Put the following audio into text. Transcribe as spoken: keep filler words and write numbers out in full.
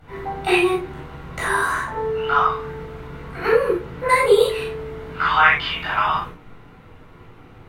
えっとなうん何？声聞いたら